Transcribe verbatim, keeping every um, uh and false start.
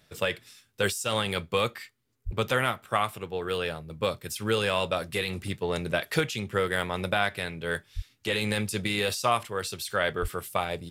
If like they're selling a book, but they're not profitable really on the book. It's really all about getting people into that coaching program on the back end or getting them to be a software subscriber for five